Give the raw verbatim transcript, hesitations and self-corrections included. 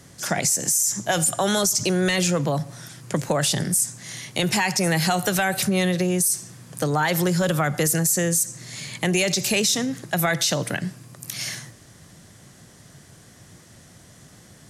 crisis of almost immeasurable proportions, impacting the health of our communities, the livelihood of our businesses, and the education of our children.